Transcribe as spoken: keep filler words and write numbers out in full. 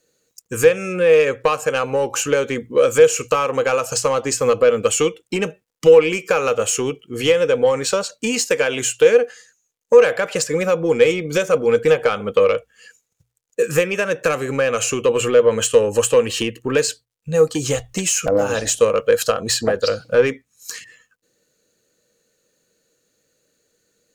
δεν ε, πάθαινα μοκ, σου λέει ότι δεν σουτάρουμε καλά, θα σταματήσετε να παίρνουν τα σουτ. Είναι πολύ καλά τα σουτ, βγαίνετε μόνοι σας, είστε καλοί σουτέρ. Ωραία, κάποια στιγμή θα μπουν ή δεν θα μπουν, τι να κάνουμε τώρα. Δεν ήταν τραβηγμένα σουτ όπως βλέπαμε στο Βοστόνι Heat που λες, ναι, οκ, okay, γιατί σουτάρεις τώρα από τα επτά κόμμα πέντε μέτρα. Δηλαδή,